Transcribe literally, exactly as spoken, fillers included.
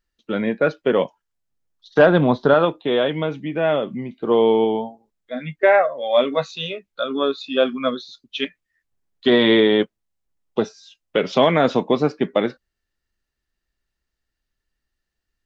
planetas, pero se ha demostrado que hay más vida microorgánica o algo así, algo así alguna vez escuché, que pues personas o cosas que parecen